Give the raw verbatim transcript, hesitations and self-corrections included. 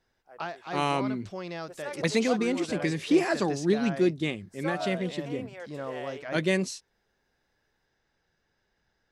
I, I um, want to point out that I think it'll be interesting because if he has a really guy, good game in that championship game, you know, like I, against